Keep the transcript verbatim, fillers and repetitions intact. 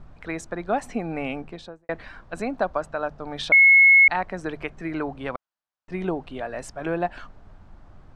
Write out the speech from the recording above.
Rész pedig azt hinnénk, és azért az én tapasztalatom is elkezdődik egy trilógia, vagy trilógia lesz belőle,